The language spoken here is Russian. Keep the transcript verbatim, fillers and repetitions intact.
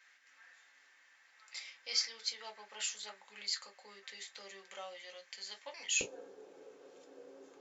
Если у тебя попрошу загуглить какую-то историю браузера, ты запомнишь?